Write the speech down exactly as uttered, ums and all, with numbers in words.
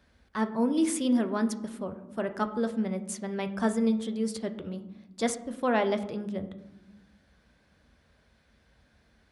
I've only seen her once before, for a couple of minutes, when my cousin introduced her to me, just before I left England.